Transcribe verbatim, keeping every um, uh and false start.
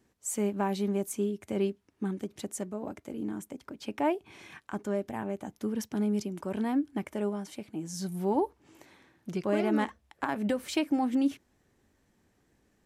si vážím věcí, které mám teď před sebou a který nás teďko čekají. A to je právě ta tour s panem Jiřím Kornem, na kterou vás všechny zvu. Děkujeme. Pojedeme a do všech možných